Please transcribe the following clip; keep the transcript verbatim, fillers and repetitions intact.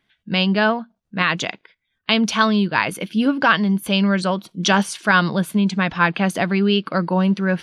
Mango magic. I'm telling you guys, if you have gotten insane results just from listening to my podcast every week or going through a